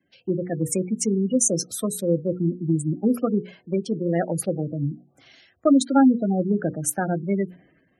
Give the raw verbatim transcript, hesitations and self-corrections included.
i deka desetice ljudi sa соодветни визни услови веќе биле ослободени. Поништувањето на одлуката Стара две